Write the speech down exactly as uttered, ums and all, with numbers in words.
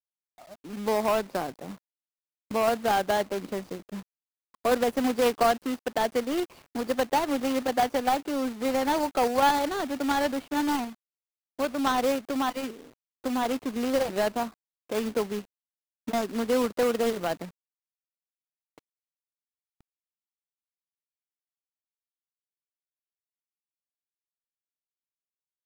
बहुत ज़्यादा बहुत ज़्यादा अटेंशन सीखा। और वैसे मुझे एक और चीज़ पता चली, मुझे पता है मुझे ये पता चला कि उस दिन है ना वो कौवा है ना जो तुम्हारा दुश्मन है, वो तुम्हारे तुम्हारी तुम्हारी चुगली कर रहा था कहीं तो भी। मैं मुझे उड़ते उड़ते ये बात है।